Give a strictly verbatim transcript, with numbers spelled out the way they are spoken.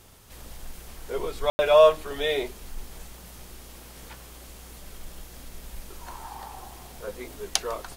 It was right on for me. I think the truck's